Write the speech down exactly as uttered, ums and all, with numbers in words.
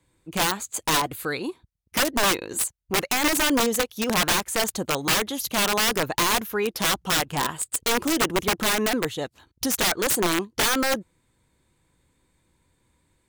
Podcasts ad-free? Good news! With Amazon Music, you have access to the largest catalog of ad-free top podcasts, included with your Prime membership. To start listening, download